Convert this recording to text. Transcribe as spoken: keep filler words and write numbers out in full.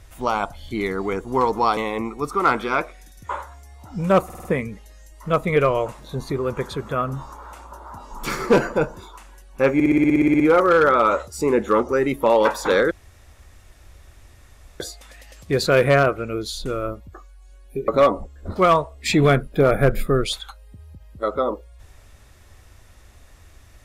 flap here with Worldwide. And what's going on, Jack? Nothing. Nothing at all, since the Olympics are done. Have you, you ever uh, seen a drunk lady fall upstairs? Yes, I have, and it was... Uh, How come? Well, she went uh, head first. How come?